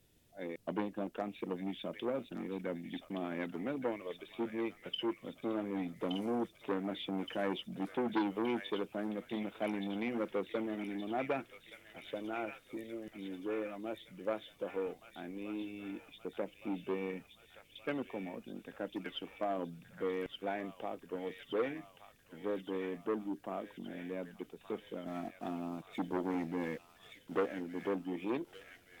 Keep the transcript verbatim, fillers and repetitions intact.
הרבה כאן של ניו סאות' ווילס, אני לא יודע בדיוק מה היה במלבורן, אבל בסידני פשוט נתנו לנו הזדמנות, מה שנקרא, יש ביטוי בעברית שלפעמים נותנים לך לימונים ואתה עושה מהם לימונדה. השנה עשינו מזה ממש דבש טהור. אני השתתפתי בשתי מקומות, אני תקעתי בשופר בליין פארק ברוס ביי ובבלוויו פארק ליד בית הספר הציבורי בבלוויו היל.